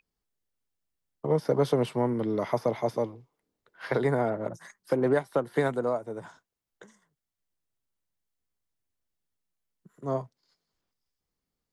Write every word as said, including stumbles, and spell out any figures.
خلاص يا باشا، مش مهم اللي حصل حصل. خلينا في اللي بيحصل فينا دلوقتي ده. اه.